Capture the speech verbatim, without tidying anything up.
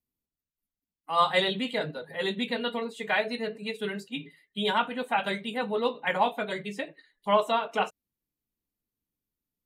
LLB के अंदर LLB के अंदर थोड़ा सा शिकायत ही रहती है स्टूडेंट्स की कि यहाँ पे जो फैकल्टी है वो लोग एडहॉक फैकल्टी से थोड़ा सा क्लास